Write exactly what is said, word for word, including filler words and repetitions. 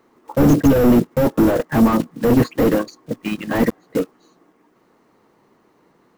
particularly popular among legislators in the United States.